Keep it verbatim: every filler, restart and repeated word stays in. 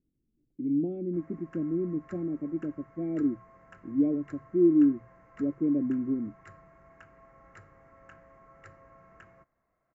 Imani ni kitu cha muhimu sana katika safari ya wasafiri wa kwenda mbinguni.